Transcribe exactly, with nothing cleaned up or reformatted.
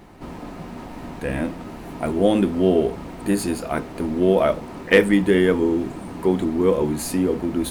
Then I won the war. This is I, the war I, every day I will go to work, I will see or go to